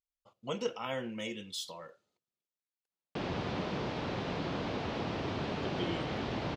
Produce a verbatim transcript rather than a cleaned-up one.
When did Iron Maiden start?